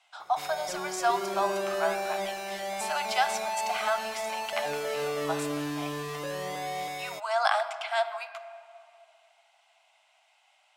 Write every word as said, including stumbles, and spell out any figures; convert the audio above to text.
often as a result of old programming, so adjustments to how you think and feel must be made. You will and can reproduce